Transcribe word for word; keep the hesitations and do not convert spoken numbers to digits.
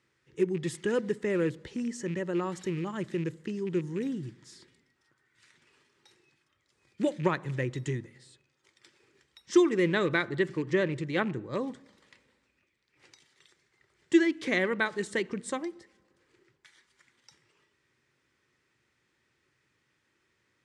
It will disturb the Pharaoh's peace and everlasting life in the field of reeds. What right have they to do this? Surely they know about the difficult journey to the underworld. Do they care about this sacred site?